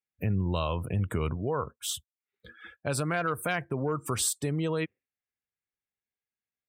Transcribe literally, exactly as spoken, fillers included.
in love and good works. As a matter of fact, the word for stimulate